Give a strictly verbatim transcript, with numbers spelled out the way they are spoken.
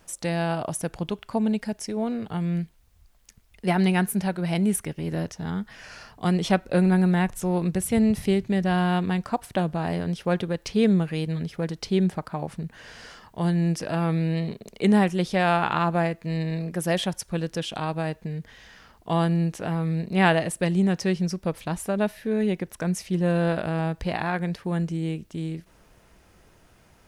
aus der, aus der Produktkommunikation. Ähm, wir haben den ganzen Tag über Handys geredet, ja. Und ich habe irgendwann gemerkt, so ein bisschen fehlt mir da mein Kopf dabei. Und ich wollte über Themen reden und ich wollte Themen verkaufen. Und ähm, inhaltlicher arbeiten, gesellschaftspolitisch arbeiten. Und ähm, ja, da ist Berlin natürlich ein super Pflaster dafür. Hier gibt es ganz viele äh, P R-Agenturen, die, die